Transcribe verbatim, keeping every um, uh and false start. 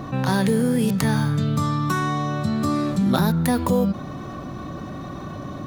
歩いたまたこ